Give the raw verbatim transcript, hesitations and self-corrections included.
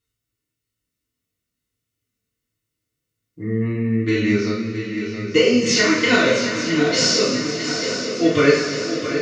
Hum, beleza. Dez já, cara? Nossa. Pô, parece.